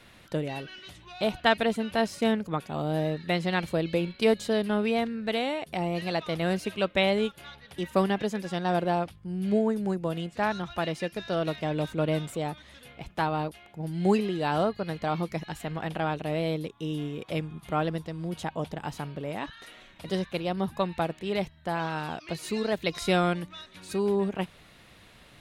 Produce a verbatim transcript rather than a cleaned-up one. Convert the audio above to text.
tutorial. Esta presentación, como acabo de mencionar, fue el veintiocho de noviembre en el Ateneo Enciclopédic y fue una presentación, la verdad, muy, muy bonita. Nos pareció que todo lo que habló Florencia estaba como muy ligado con el trabajo que hacemos en Raval Rebel y en probablemente muchas otras asambleas. Entonces queríamos compartir esta, pues, su reflexión, sus